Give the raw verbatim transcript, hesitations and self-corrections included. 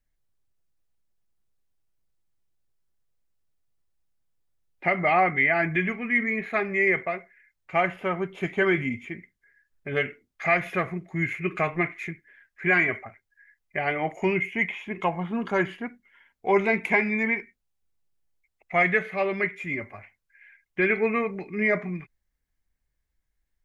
Tabii abi, yani dedikoduyu bir insan niye yapar? Karşı tarafı çekemediği için ya da karşı tarafın kuyusunu kazmak için filan yapar. Yani o konuştuğu kişinin kafasını karıştırıp oradan kendine bir fayda sağlamak için yapar. Dedikodu bunu yapın.